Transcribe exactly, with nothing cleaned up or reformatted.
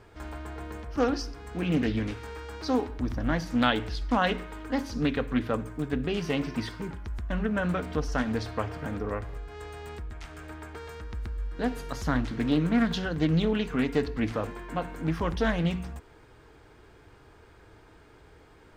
First, we'll need a unit. So, with a nice light sprite, let's make a prefab with the base entity script, and remember to assign the sprite renderer. Let's assign to the game manager the newly created prefab, but before trying it,